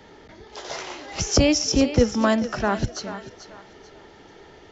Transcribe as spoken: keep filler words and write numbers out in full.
все сиды в майнкрафте